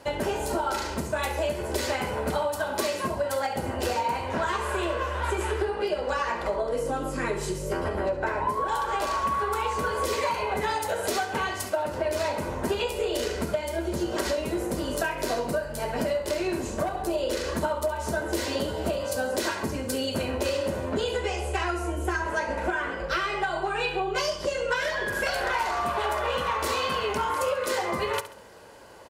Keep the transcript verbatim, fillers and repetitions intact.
Piss pop, inspired tables to defend. Always on Facebook with her legs in the air. Classic. Sister could be a wag, although this one time she's sick in her bag. Lovely. The way she looks in the day, but not just to look out, she's got to pay rent. Dizzy. There's nothing she can lose. Tease back home, but never her booze. Rugby. Her watch on T V. H knows the fact to leaving big. He's a bit scouse and sounds like a crank. I'm not worried, we'll make him man. Favorite.